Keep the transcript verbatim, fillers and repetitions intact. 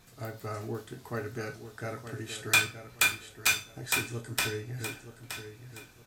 I've uh, worked it quite a bit. Got it pretty straight. Actually, it's looking pretty good.